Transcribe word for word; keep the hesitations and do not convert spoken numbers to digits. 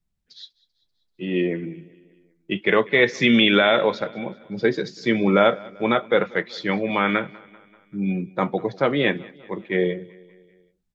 Y, y creo que similar, o sea, ¿cómo, cómo se dice? Simular una perfección humana mm, tampoco está bien, porque